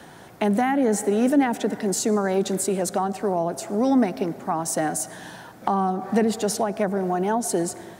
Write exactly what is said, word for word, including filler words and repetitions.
And that is that even after the consumer agency has gone through all its rulemaking process, uh, that is just like everyone else's,